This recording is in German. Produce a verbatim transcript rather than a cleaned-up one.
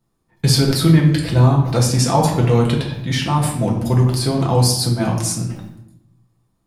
Es wird zunehmend klar, dass dies auch bedeutet, die Schlafmohnproduktion auszumerzen.